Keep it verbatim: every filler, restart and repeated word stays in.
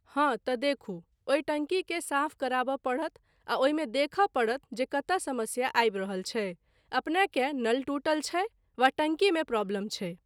हाँ तँ देखू, ओहि टंकीकेँ साफ करयबा पड़त आ ओहिमे देखय पड़त जे कतय समस्या आबि रहल छै, अपनेकेँ नल टूटल छै वा टंकीमे प्रॉब्लम छै।